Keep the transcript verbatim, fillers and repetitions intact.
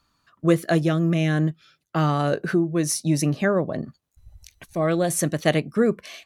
with a young man uh, who was using heroin. Far less sympathetic group.